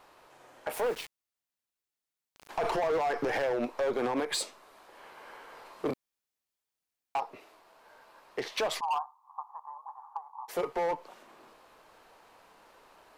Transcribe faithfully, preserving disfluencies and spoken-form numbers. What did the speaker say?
a fridge. I quite like the Helm ergonomics. It's just like footboard.